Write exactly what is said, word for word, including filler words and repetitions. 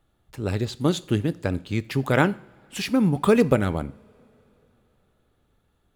یتھ لہجس منٛز تُہۍ مےٚ تنقید چھو کران سُہ چھ مےٚ مخٲلف بناوان۔